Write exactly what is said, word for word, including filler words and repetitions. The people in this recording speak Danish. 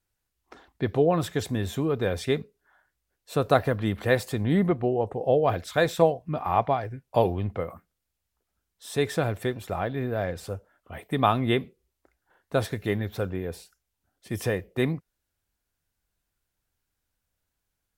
Beboerne skal smides ud af deres hjem, så der kan blive plads til nye beboere på over halvtreds år med arbejde og uden børn. seksoghalvfems lejligheder er altså rigtig mange hjem, der skal genetableres. Citat, dem